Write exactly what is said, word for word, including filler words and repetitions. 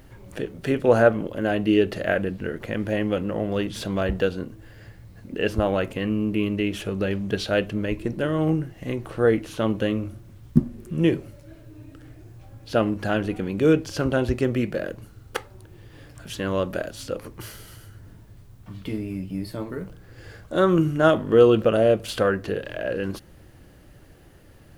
People have an idea to add it to their campaign, but normally somebody doesn't. It's not like in D and D, so they decide to make it their own and create something new. Sometimes it can be good, sometimes it can be bad. I've seen a lot of bad stuff. Do you use homebrew? Um, not really, but I have started to add in.